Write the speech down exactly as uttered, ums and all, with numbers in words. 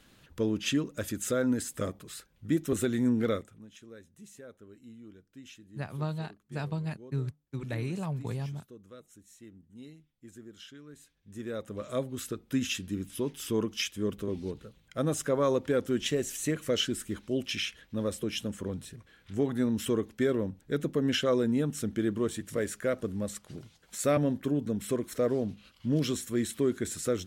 получил официальный статус. Битва за Ленинград началась десятого июля тысяча девятьсот сорок первого dạ vâng ạ. Từ từ đáy lòng của em ạ. сто двадцать семь дней и завершилась девятого августа тысяча девятьсот сорок четвёртого года. Она сковала пятую часть всех фашистских полчищ на Восточном фронте. В огненном сорок первом это помешало немцам перебросить войска под Москву. В самом трудном сорок втором мужество и стойкость осаждения